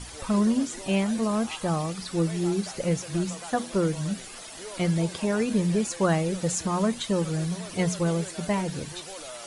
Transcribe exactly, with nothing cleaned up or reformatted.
Ponies and large dogs were used as beasts of burden, and they carried in this way the smaller children as well as the baggage.